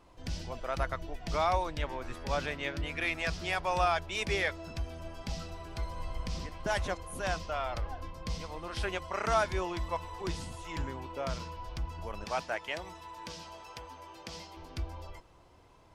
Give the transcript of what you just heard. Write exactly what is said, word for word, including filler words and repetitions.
Контратака Кукгау. Не было здесь положения вне игры. Нет, не было. Бибик. Передача в центр. Не было нарушения правил. И какой сильный удар. Горный в атаке.